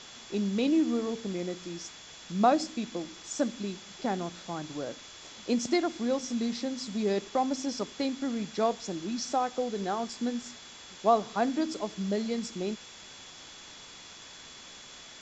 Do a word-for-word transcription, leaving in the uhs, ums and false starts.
In many rural communities, most people simply cannot find work. Instead of real solutions, we heard promises of temporary jobs and recycled announcements, while hundreds of millions meant